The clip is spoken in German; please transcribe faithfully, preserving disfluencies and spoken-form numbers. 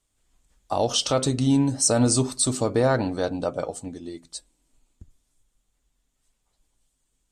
Auch Strategien, seine Sucht zu verbergen, werden dabei offengelegt.